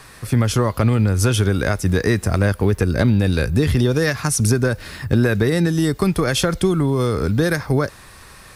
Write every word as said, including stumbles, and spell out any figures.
في مشروع قانون زجر الاعتداءات على قوات الأمن الداخلي، وهذا حسب زاد البيان اللي كنت أشرت له البارح هو